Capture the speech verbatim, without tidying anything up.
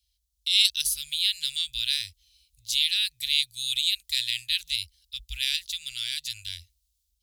एह् असमिया नमां ब'रा ऐ जेह्ड़ा ग्रेगोरियन कैलेंडर दे अप्रैल च मनाया जंदा ऐ।